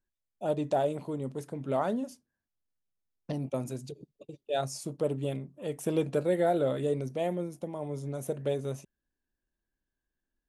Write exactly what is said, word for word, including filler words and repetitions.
Ahorita en junio pues cumplo años, entonces yo creo que queda súper bien, excelente regalo y ahí nos vemos, nos tomamos unas cervezas.